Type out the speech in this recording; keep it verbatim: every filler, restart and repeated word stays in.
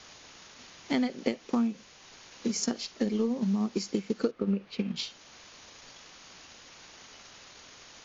And at that point, with such a low amount, it's difficult to make change.